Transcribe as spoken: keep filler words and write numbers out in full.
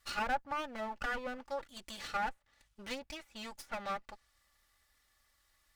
भारतमा नौकायनको इतिहास ब्रिटिश युगसम्म